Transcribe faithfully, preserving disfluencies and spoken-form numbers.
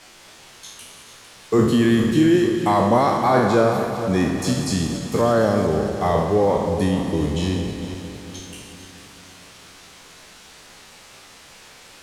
Okirikiri agba aja n'etiti triangle abụọ dị ojii.